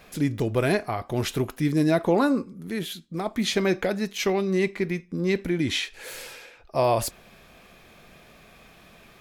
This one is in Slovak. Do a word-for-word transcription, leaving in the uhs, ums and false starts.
dobre a konštruktívne nejako, len vieš, napíšeme kadečo niekedy nepríliš. A